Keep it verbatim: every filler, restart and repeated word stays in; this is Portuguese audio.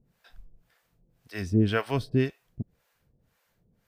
Desejo a você